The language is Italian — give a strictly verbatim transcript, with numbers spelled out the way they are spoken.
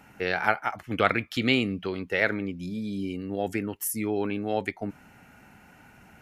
ehm, a appunto arricchimento in termini di nuove nozioni, nuove com